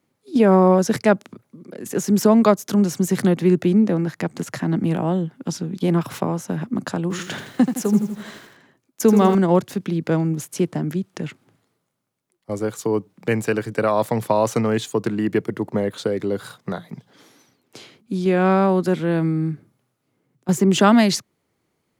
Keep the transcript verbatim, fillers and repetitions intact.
Ja, also ich glaube, also im Song geht es darum, dass man sich nicht will binden und ich glaube, das kennen wir alle. Also je nach Phase hat man keine Lust, zum, zum an einem Ort zu verbleiben und es zieht einem weiter. Also echt so, wenn es in der Anfangsphase noch ist von der Liebe, aber du merkst eigentlich, nein. Ja, oder ähm, also im Charme ist